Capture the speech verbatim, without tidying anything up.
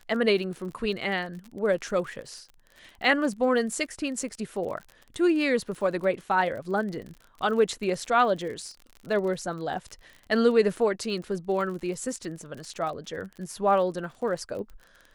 emanating from Queen Anne were atrocious. Anne was born in sixteen sixty-four, two years before the Great Fire of London, on which the astrologers, there were some left, and Louis the Fourteenth was born with the assistance of an astrologer, and swaddled in a horoscope,